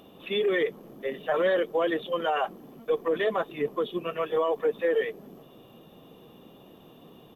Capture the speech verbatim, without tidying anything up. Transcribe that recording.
sirve el saber cuáles son la, los problemas y después uno no le va a ofrecer